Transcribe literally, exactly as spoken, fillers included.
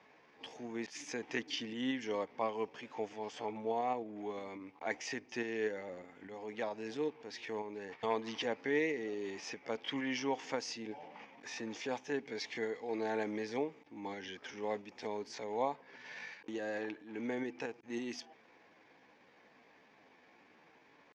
trouver cet équilibre, j'aurais pas repris confiance en moi ou euh, accepté euh, le regard des autres parce qu'on est handicapé et c'est pas tous les jours facile. C'est une fierté parce qu'on est à la maison. Moi, j'ai toujours habité en Haute-Savoie. Il y a le même état d'esprit.